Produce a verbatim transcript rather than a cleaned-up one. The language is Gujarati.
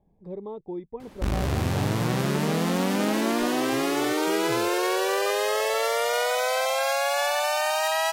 ઘરમાં કોઈ પણ પ્રકારના